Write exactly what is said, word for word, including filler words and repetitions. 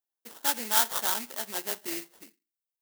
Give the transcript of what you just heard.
इसका दिमाग शांत और नजर तेज थी।